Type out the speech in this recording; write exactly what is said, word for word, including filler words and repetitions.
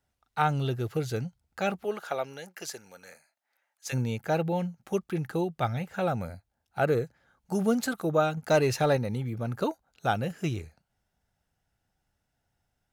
आं लोगोफोरजों कारपुल खालामनो गोजोन मोनो। जोंनि कार्बन फुटप्रिन्टखौ बाङाइ खालामो आरो गुबुन सोरखौबा गारि सालायनायनि बिबानखौ लानो होयो।